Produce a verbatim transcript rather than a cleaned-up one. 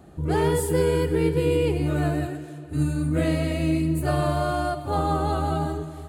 Blessed Redeemer, who reigns upon